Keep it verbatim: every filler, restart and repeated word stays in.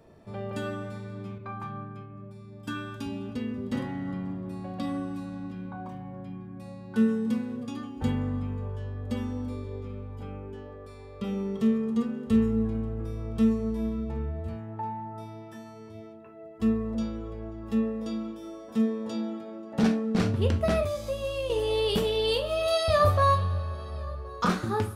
හිතරදී ඔබ අහස